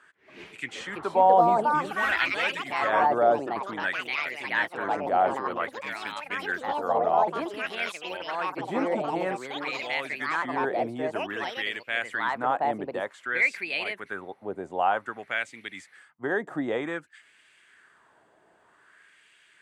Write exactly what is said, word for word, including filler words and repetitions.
You can shoot the, the ball. He's, he's, he's one. I'm glad that you categorize it between like connectors and guys who are like decent spinners with their own offense. Baczynski can score the ball. He's a good shooter, and he is a really creative passer. He's not ambidextrous like with his with his live dribble passing, but he's very creative.